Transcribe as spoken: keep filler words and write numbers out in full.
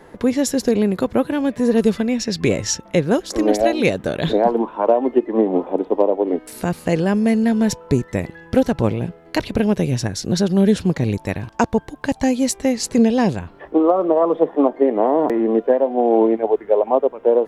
που είσαστε στο ελληνικό πρόγραμμα της ραδιοφωνίας ες μπι ες, εδώ στην με Αυστραλία τώρα. Μεγάλη μου χαρά μου και τιμή μου. Ευχαριστώ πάρα πολύ. Θα θέλαμε να μας πείτε, πρώτα απ' όλα, κάποια πράγματα για σας, να σας γνωρίσουμε καλύτερα. Από πού κατάγεστε στην Ελλάδα? Στην Ελλάδα μεγάλωσα στην Αθήνα. Η μητέρα μου είναι από την Καλαμάτα, ο πατέρας